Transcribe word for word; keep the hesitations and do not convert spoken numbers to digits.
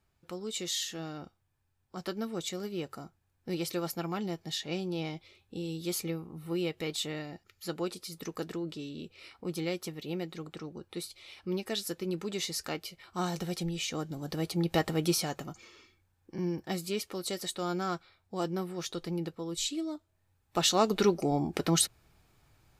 получишь от одного человека. Ну, если у вас нормальные отношения, и если вы, опять же, заботитесь друг о друге и уделяете время друг другу. То есть, мне кажется, ты не будешь искать, а, давайте мне еще одного, давайте мне пятого, десятого. А здесь получается, что она у одного что-то недополучила, пошла к другому, потому что